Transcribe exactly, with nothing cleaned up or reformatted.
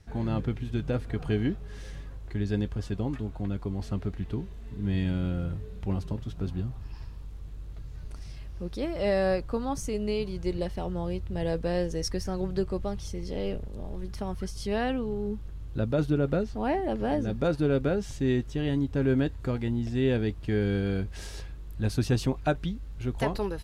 On a un peu plus de taf que prévu, que les années précédentes, donc on a commencé un peu plus tôt, mais euh, pour l'instant tout se passe bien. Ok, euh, comment c'est né l'idée de la ferme en rythme à la base? Est-ce que c'est un groupe de copains qui s'est dit hey, on a envie de faire un festival ou... La base de la base? Ouais, la base. La base de la base, c'est Thierry Anita Lemaitre qui a organisé avec euh, l'association Happy, je crois. Tâton d'œuf.